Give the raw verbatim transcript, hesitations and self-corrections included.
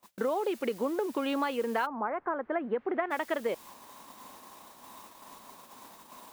Road இப்படி குண்டும் குழியுமா இருந்தா மழை காலத்துல எப்படிதான் நடக்கிறது?